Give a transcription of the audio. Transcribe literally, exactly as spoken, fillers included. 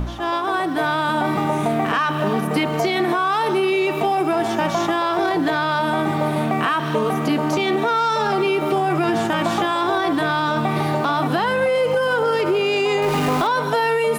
Apples dipped in honey for Rosh Hashanah. Apples dipped in honey for Rosh Hashanah. A very good year, a very